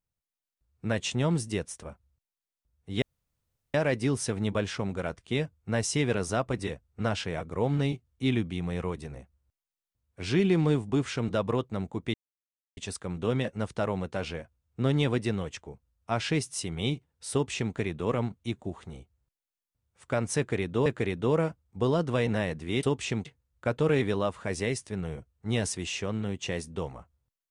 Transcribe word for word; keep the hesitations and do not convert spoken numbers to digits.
Начнем с детства. Я, я родился в небольшом городке на северо-западе нашей огромной и любимой родины. Жили мы в бывшем добротном купеческом доме на втором этаже, но не в одиночку, а шесть семей с общим коридором и кухней. В конце коридора, коридора была двойная дверь с общим, которая вела в хозяйственную, неосвещенную часть дома.